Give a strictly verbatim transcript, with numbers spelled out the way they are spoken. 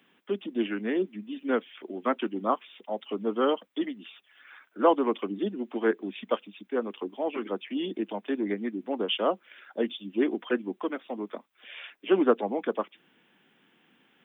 petit déjeuner du dix-neuf au vingt-deux mars entre neuf heures et midi. Lors de votre visite, vous pourrez aussi participer à notre grand jeu gratuit et tenter de gagner des bons d'achat à utiliser auprès de vos commerçants d'Autun. Je vous attends donc à partir